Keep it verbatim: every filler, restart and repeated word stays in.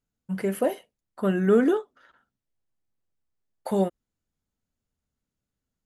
¿Con qué fue? ¿Con Lulo?